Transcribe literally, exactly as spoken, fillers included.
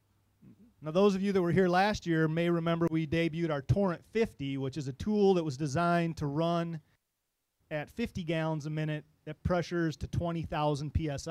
Now, those of you that were here last year may remember we debuted our Torrent fifty, which is a tool that was designed to run at fifty gallons a minute at pressures to twenty thousand P S I.